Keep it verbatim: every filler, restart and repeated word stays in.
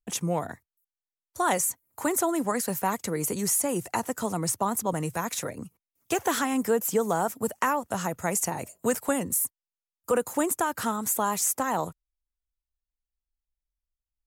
much more. Plus, Quince only works with factories that use safe, ethical, and responsible manufacturing. Get the high-end goods you'll love without the high price tag with Quince. Go to quince dot com slash style